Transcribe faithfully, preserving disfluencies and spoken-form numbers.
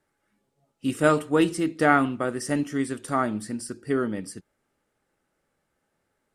He felt weighted down by the centuries of time since the pyramids had